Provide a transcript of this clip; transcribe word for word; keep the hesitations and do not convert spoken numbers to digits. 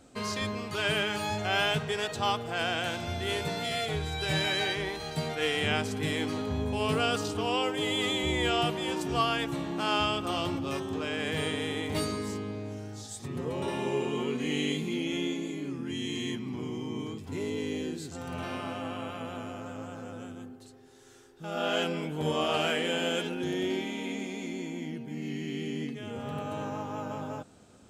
Sitting there had been a top hand in his day. They asked him for a story of his life out on the plains. Slowly he removed his hat and quietly